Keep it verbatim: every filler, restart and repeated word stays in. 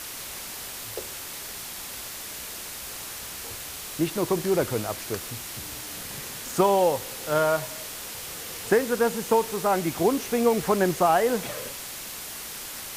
Nicht nur Computer können abstürzen. So, äh, sehen Sie, das ist sozusagen die Grundschwingung von dem Seil.